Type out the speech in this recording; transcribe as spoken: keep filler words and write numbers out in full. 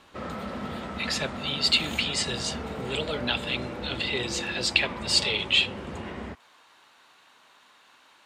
Except these two pieces, little or nothing of his has kept the stage.